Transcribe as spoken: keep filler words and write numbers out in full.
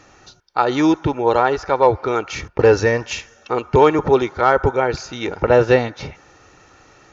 Ailton Moraes Cavalcante. Presente. Antônio Policarpo Garcia. Presente.